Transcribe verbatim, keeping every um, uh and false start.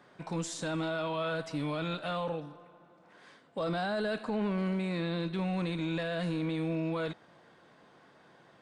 ملك السماوات والأرض وما لكم من دون الله من ولي